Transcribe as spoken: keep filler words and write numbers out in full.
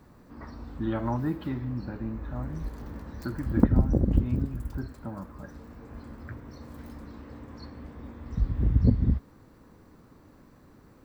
L'Irlandais Kevin Badington s'occupe de Carole King peu de temps après.